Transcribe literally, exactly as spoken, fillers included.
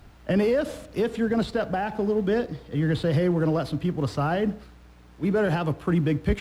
And if, if you're going to step back a little bit and you're going to say, hey, we're going to let some people decide, we better have a pretty big picture